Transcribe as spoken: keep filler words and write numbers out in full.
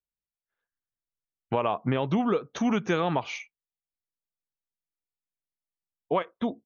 Voilà. Mais en double, tout le terrain marche. Ouais, tout.